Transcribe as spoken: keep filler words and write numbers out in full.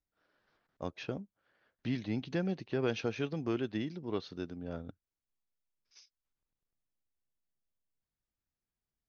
akşam. Bildiğin gidemedik ya. Ben şaşırdım, böyle değildi burası dedim yani.